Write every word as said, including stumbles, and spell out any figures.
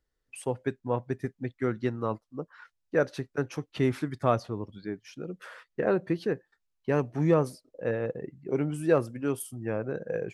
sohbet muhabbet etmek gölgenin altında gerçekten çok keyifli bir tatil olurdu diye düşünüyorum. Yani peki yani bu yaz e, önümüz yaz biliyorsun yani. E,